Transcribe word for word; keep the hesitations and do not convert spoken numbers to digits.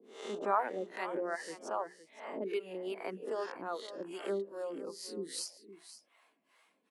The jar of Pandora herself had been made and filled out of the ill will of Zeus.